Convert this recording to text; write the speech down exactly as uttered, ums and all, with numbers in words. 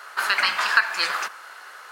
Fermenti Cartier.